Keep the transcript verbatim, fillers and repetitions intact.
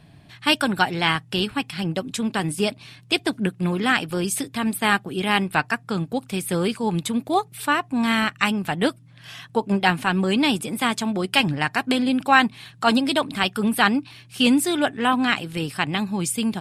hay còn gọi là kế hoạch hành động chung toàn diện, tiếp tục được nối lại với sự tham gia của Iran và các cường quốc thế giới gồm Trung Quốc, Pháp, Nga, Anh và Đức. Cuộc đàm phán mới này diễn ra trong bối cảnh là các bên liên quan có những cái động thái cứng rắn, khiến dư luận lo ngại về khả năng hồi sinh thỏa